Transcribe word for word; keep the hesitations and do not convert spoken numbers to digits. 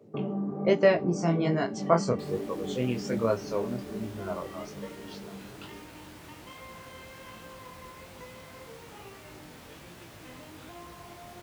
Это, несомненно, способствует повышению согласованности международного сотрудничества.